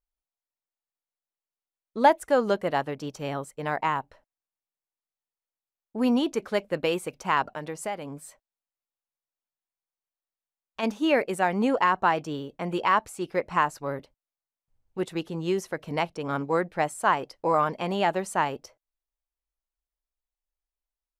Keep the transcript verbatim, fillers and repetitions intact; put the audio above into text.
Let's go look at other details in our app. We need to click the Basic tab under Settings. And here is our new app I D and the app secret password, which we can use for connecting on WordPress site or on any other site.